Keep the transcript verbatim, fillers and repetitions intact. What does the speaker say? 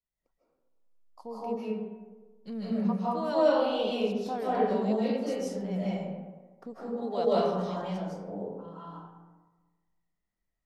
거기, 음, 박보영이 깃타를 되게 예쁘게 치는데, 그거 보고 약간 반해가지고. 아,